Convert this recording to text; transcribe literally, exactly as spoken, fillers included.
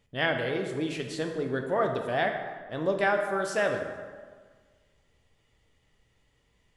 Nowadays, we should simply record the fact and look out for a seven.